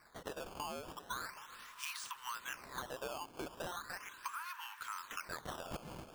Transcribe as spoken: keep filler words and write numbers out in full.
He's the one that Bible conquered.